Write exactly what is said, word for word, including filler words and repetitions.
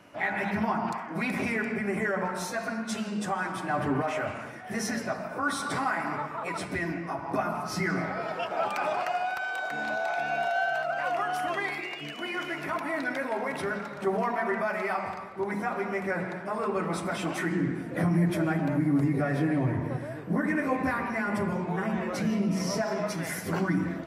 And, and come on, we've here, been here about seventeen times now to Russia. This is the first time it's been above zero. That works for me. We usually come here in the middle of winter to warm everybody up, but we thought we'd make a, a little bit of a special treat and come here tonight and be with you guys anyway. We're going to go back now to about nineteen seventy-three.